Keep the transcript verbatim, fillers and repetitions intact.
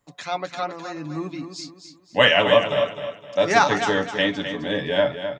Comic-Con related movies. Wait, I love that. That's yeah, a picture yeah. painted for me. Yeah.